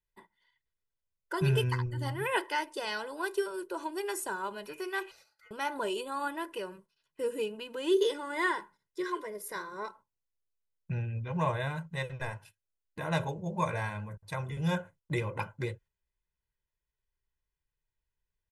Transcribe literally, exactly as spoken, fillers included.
Có những cái cảnh tôi thấy nó Ừm, rất là cao trào luôn á, chứ tôi không thấy nó sợ, mà tôi thấy nó ma mị thôi, nó kiểu huyền huyền bí bí vậy thôi á, chứ không phải là sợ. ừm, đúng rồi á, nên là đó là cũng cũng gọi là một trong những á, điều đặc biệt